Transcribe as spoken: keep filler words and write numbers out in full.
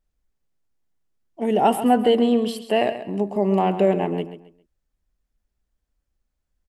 Öyle aslında deneyim işte bu konularda önemli.